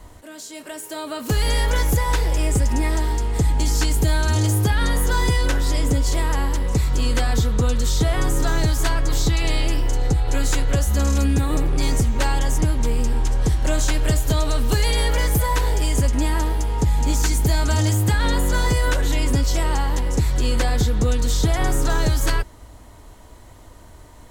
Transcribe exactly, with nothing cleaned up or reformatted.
Проще простого выбраться из огня, из чистого листа свою жизнь начать, и даже боль в душе свою заглушить. Проще простого, но мне тебя разлюбить. Проще простого выбраться из огня, из чистого листа свою жизнь начать, и даже боль в душе свою заглушить.